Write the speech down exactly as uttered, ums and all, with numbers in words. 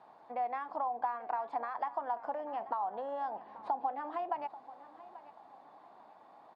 เดินหน้าโครงการเราชนะและคนละครึ่งอย่างต่อเนื่องส่งผลทำให้บรรยากาศ